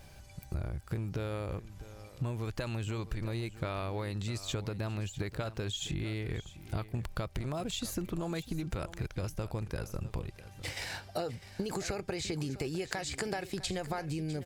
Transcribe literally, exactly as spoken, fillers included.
Când mă învârteam în jurul primăriei ca O N G și o dădeam în judecată și acum ca primar, și sunt un om echilibrat. Cred că asta contează în politică. Uh, Nicușor, președinte, e ca și când ar fi cineva din